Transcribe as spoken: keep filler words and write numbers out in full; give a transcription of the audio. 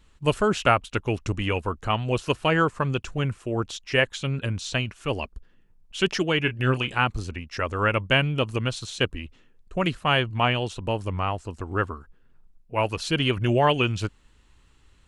The first obstacle to be overcome was the fire from the twin forts Jackson and Saint Philip, situated nearly opposite each other at a bend of the Mississippi, twenty-five miles above the mouth of the river, while the city of New Orleans